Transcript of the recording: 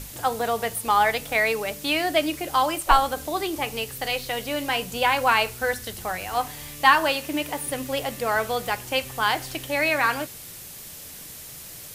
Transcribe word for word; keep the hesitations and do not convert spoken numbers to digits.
a little bit smaller to carry with you, then you could always follow the folding techniques that I showed you in my D I Y purse tutorial. That way you can make a simply adorable duct tape clutch to carry around with